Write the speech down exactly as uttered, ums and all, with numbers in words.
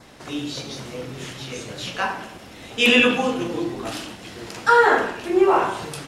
Тысячные вещи, черночка или любую другую бумагу. А, поняла.